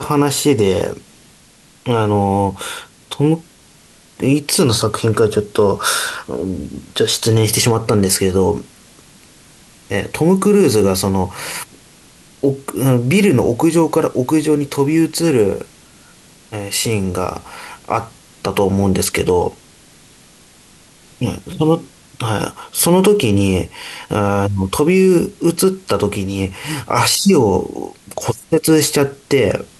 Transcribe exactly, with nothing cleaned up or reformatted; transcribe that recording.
話で、あの、トム、いつの作品かちょっと、うんちょっと失念してしまったんですけれど、え、トム・クルーズがその、おうんビルの屋上から屋上に飛び移る、えーシーンがあったと思うんですけど、ねその、はい、その時に、あの、飛び移った時に足を骨折しちゃって、